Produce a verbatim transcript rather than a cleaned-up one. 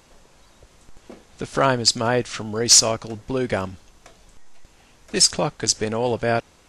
The frame is made from recycled blue gum. This clock has been all about